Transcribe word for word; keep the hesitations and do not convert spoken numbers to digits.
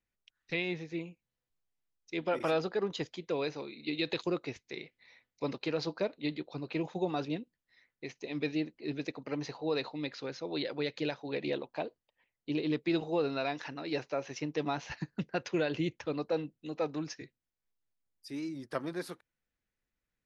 Sí, sí, sí. Sí, para, Sí, para el sí. azúcar un chesquito o eso. Yo, yo te juro que este, cuando quiero azúcar, yo, yo cuando quiero un jugo más bien, este, en vez de ir- en vez de comprarme ese jugo de Jumex o eso, voy, a- voy aquí a la juguería local y le, y le pido un jugo de naranja, ¿no? Y hasta se siente más naturalito, no tan, no tan dulce. Sí, y también eso